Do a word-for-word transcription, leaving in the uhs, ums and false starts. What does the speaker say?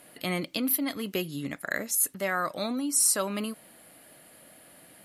In an infinitely big universe, there are only so many